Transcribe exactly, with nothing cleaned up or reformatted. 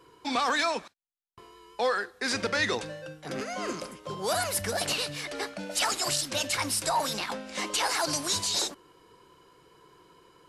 Mario? Or is it the bagel? Mmm, the worm's good. Tell Yoshi bedtime story now. Tell how Luigi...